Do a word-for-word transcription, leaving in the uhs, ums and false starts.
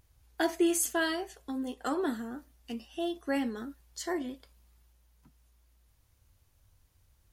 Of these five, only Omaha and Hey Grandma charted.